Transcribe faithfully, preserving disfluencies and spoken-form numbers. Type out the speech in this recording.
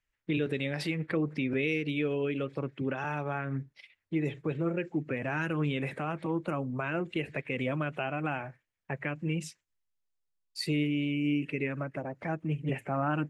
y lo tenían así en cautiverio y lo torturaban y después lo recuperaron y él estaba todo traumado que hasta quería matar a la a Katniss. Sí, quería matar a Katniss, ya estaba